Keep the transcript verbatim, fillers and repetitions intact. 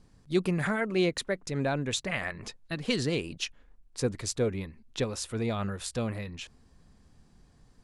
You can hardly expect him to understand, at his age, said the custodian, jealous for the honor of Stonehenge.